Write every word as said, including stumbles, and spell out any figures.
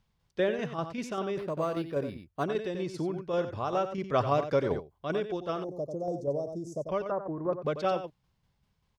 તેણે હાથી સામે સવારી કરી અને તેની સૂંઢ પર ભાલાથી પ્રહાર કર્યો અને પોતાનો કચડાઈ જવાથી સફળતાપૂર્વક બચાવ